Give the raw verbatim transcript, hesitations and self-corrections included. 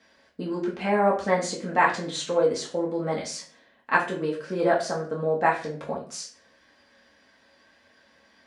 We will prepare our plans to combat and destroy this horrible menace after we have cleared up some of the more baffling points.